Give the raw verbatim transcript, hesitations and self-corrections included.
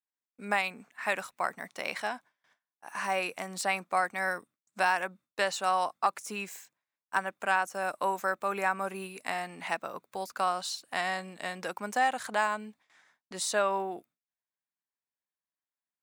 mijn huidige partner tegen. Hij en zijn partner waren best wel actief aan het praten over polyamorie en hebben ook podcasts en een documentaire gedaan. Dus zo